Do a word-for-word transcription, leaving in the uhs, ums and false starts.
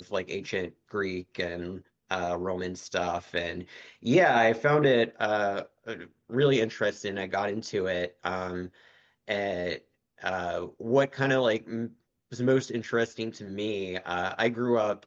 like ancient Greek and uh, Roman stuff. And yeah, I found it uh, really interesting. I got into it. Um, and uh, what kind of like was most interesting to me, uh, I grew up